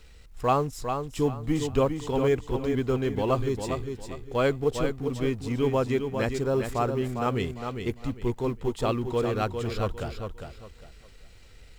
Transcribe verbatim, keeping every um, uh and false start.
France চব্বিশ dot com এর প্রতিবেদনে বলা হয়েছে, কয়েক বছর পূর্বে জিরো বাজেট ন্যাচারাল ফার্মিং নামে একটি প্রকল্প চালু করে রাজ্য সরকার।